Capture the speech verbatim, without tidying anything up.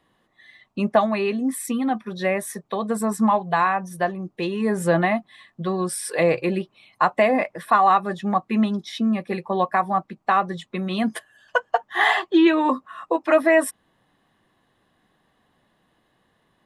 Então ele ensina para o Jesse todas as maldades da limpeza, né? Dos, é, ele até falava de uma pimentinha, que ele colocava uma pitada de pimenta, e o, o professor